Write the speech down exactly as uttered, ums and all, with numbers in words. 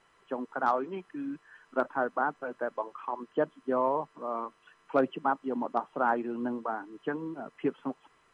trong khảo này cứ là thay bát tại tại bằng không chất do phơi chụp áp do một đặc sai đường nâng bàn chân phiệp